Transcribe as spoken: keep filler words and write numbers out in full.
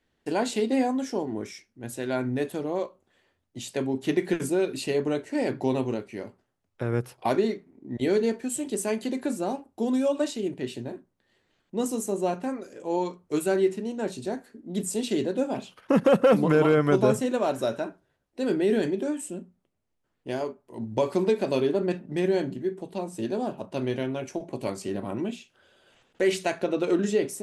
Mesela şey de yanlış olmuş. Mesela Netero işte bu kedi kızı şeye bırakıyor ya, Gon'a bırakıyor. Evet. Abi niye öyle yapıyorsun ki? Sen kedi kızı al, Gon'u yolla şeyin peşine. Nasılsa zaten o özel yeteneğini açacak. Gitsin şeyi de döver. Ma- ma- Meruem'e. Potansiyeli var zaten. Değil mi? Meruem'i dövsün. Ya bakıldığı kadarıyla Me- Meruem gibi potansiyeli var. Hatta Meruem'den çok potansiyeli varmış. Beş dakikada da öleceksin.